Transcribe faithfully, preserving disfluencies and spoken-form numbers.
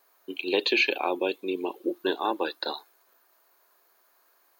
Lettische Arbeitnehmer ohne Arbeit dar.